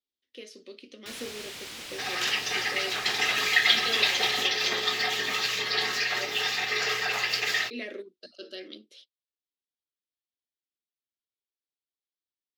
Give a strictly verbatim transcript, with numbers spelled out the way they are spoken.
que es un poquito más seguro porque pues y la ruta totalmente.